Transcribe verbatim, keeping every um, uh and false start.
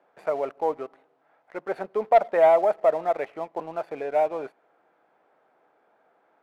Nezahualcóyotl representó un parteaguas para una región con un acelerado desarrollo